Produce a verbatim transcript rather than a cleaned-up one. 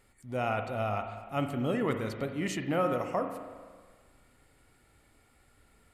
that uh, I'm familiar with this, but you should know that Hartford